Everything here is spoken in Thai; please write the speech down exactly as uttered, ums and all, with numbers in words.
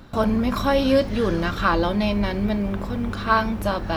คนไม่ค่อยยืดหยุ่นนะคะแล้วในนั้นมันค่อนข้างจะแบ